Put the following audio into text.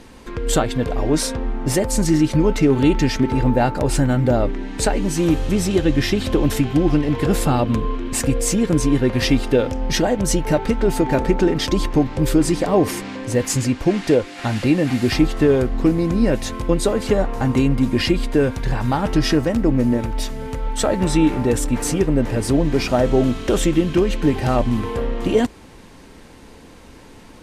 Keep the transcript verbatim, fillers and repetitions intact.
Zeichnet aus, setzen Sie sich nur theoretisch mit Ihrem Werk auseinander. Zeigen Sie, wie Sie Ihre Geschichte und Figuren im Griff haben. Skizzieren Sie Ihre Geschichte. Schreiben Sie Kapitel für Kapitel in Stichpunkten für sich auf. Setzen Sie Punkte, an denen die Geschichte kulminiert und solche, an denen die Geschichte dramatische Wendungen nimmt. Zeigen Sie in der skizzierenden Personenbeschreibung, dass Sie den Durchblick haben. Die